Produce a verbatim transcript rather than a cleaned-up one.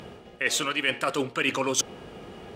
E sono diventato un pericoloso